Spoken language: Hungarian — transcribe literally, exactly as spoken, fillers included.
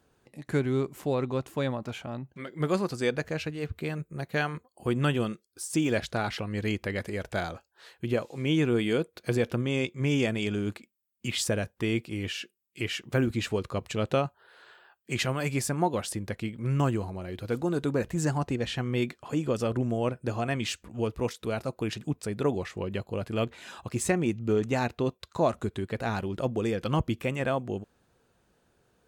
körül forgott folyamatosan. Meg, meg az volt az érdekes egyébként nekem, hogy nagyon széles társadalmi réteget ért el. Ugye a mélyről jött, ezért a mély, mélyen élők is szerették, és, és velük is volt kapcsolata, és egészen magas szintekig nagyon hamar eljutott. Tehát gondoljatok bele, tizenhat évesen még, ha igaz a rumor, de ha nem is volt prostituált, akkor is egy utcai drogos volt gyakorlatilag, aki szemétből gyártott karkötőket árult, abból élt. A napi kenyere abból